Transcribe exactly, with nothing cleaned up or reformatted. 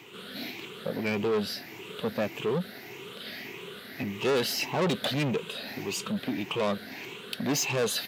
What we're going to do is put that through. And this, I already cleaned it. It was completely clogged. This has